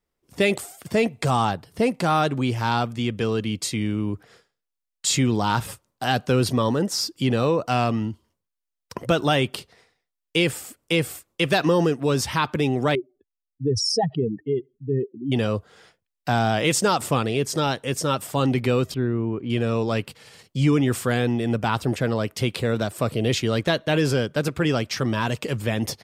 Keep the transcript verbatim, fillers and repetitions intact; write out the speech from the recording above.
thank thank God, thank God we have the ability to to laugh at those moments, you know. Um, but like, if if if that moment was happening right this second, it the you know. Uh, it's not funny. It's not, it's not fun to go through, you know, like you and your friend in the bathroom trying to like take care of that fucking issue. Like that, that is a, that's a pretty like traumatic event